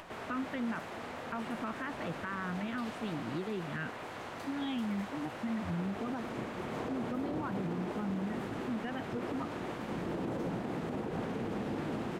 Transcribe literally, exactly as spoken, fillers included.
ต้องเป็นแบบเอาเฉพาะค่าสายตาไม่เอาสีอะไรอย่างเงี้ยไม่ก็แบบขนาดนี้ก็แบบมันก็ไม่ไหวอยู่ตอนนี้มันก็แบบรู้สึกแบบ